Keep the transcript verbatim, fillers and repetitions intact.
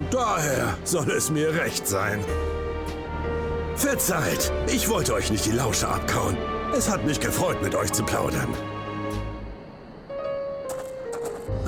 Daher soll es mir recht sein. Verzeiht, ich wollte euch nicht die Lausche abkauen. Es hat mich gefreut, mit euch zu plaudern.